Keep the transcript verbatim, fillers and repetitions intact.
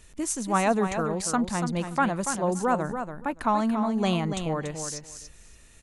This is why other turtles sometimes make fun of a slow brother by calling him a land tortoise.